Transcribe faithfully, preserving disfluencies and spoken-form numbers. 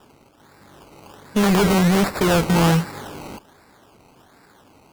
Мы будем вместе, родной.